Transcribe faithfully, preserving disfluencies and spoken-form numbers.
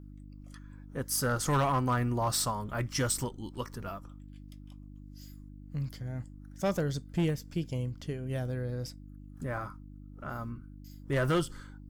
It's a Sword Art Online Lost Song. I just lo- looked it up. Okay. I thought there was a P S P game too. Yeah, there is. Yeah. Um, yeah, those